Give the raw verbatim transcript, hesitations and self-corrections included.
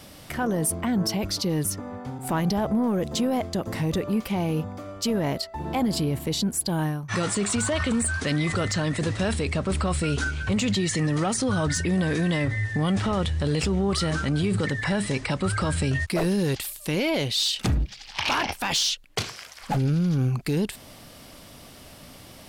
colours and textures. Find out more at duet dot co dot U K. Duet, energy efficient style. Got sixty seconds? Then you've got time for the perfect cup of coffee. Introducing the Russell Hobbs Uno Uno. One pod, a little water, and you've got the perfect cup of coffee. Good fish. Bad fish. Mmm, good